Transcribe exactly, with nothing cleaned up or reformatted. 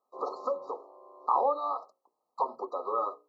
Perfecto. Ahora, computadora